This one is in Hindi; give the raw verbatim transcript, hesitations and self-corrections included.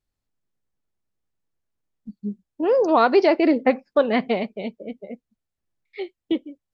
हम्म वहां भी जाके रिलैक्स होना है।